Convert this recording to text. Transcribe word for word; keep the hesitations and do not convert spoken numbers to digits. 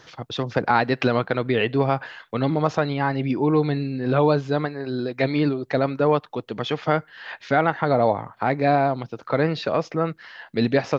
بشوفهم في القعدات لما كانوا بيعيدوها، وان هم مثلا يعني بيقولوا من اللي هو الزمن الجميل والكلام دوت، كنت بشوفها فعلا حاجة روعة، حاجة ما تتقارنش اصلا باللي بيحصل